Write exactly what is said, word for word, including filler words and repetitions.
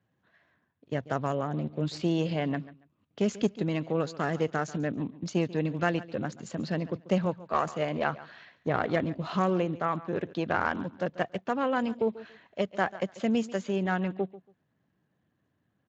ja tavallaan niin kuin siihen keskittyminen kuulostaa heti taas, me siirtyy niin kuin välittömästi semmoiseen niin kuin tehokkaaseen ja, ja, ja niin kuin hallintaan pyrkivään, mutta että, että tavallaan niin kuin, että, että se mistä siinä on niin kuin